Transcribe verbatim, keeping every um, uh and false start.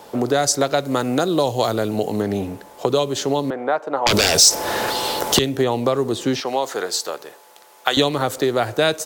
فرموده است لقد من الله علی المؤمنین، خدا به شما منت نهاده است که این پیامبر رو به سوی شما فرستاده. ایام هفته وحدت